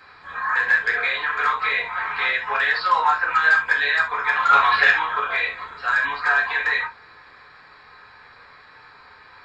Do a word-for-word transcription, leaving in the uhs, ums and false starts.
Desde pequeño creo que, que por eso va a ser una gran pelea, porque nos conocemos, porque sabemos cada quien de...